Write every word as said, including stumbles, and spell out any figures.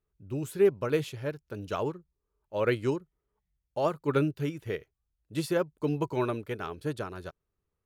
دوسرے بڑے شہر تنجاور، اورئیور اور کڈنتھئی تھے، جسے اب کمبکونم کے نام سے جانا جاتا ہے۔